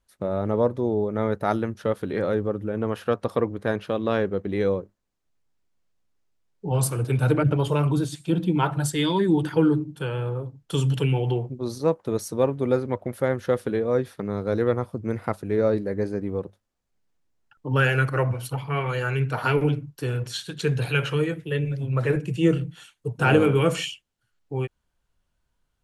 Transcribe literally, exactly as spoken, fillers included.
فانا برضو ناوي اتعلم شويه في الاي اي برضو، لان مشروع التخرج بتاعي ان شاء الله هيبقى بالاي اي. وصلت. انت هتبقى انت مسؤول عن جزء السكيورتي ومعاك ناس اي اي وتحاولوا ت- تظبط الموضوع. بالظبط، بس برضو لازم اكون فاهم شويه في الاي اي، فانا غالبا هاخد منحه في الاي اي الاجازه دي برضو. الله يعينك يا رب بصراحة. يعني انت حاول ت- تش- تشد حيلك شوية، لأن المجالات كتير والتعليم ما اه. بيوقفش.